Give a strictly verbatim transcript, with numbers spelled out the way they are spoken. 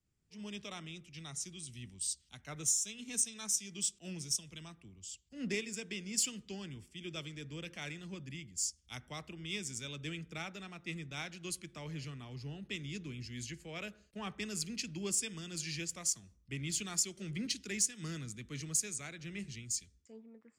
de monitoramento de nascidos vivos. A cada cem recém-nascidos, onze são prematuros. Um deles é Benício Antônio, filho da vendedora Karina Rodrigues. Há quatro meses, ela deu entrada na maternidade do Hospital Regional João Penido, em Juiz de Fora, com apenas vinte e duas semanas de gestação. Benício nasceu com vinte e três semanas, depois de uma cesárea de emergência. Sem alimentação.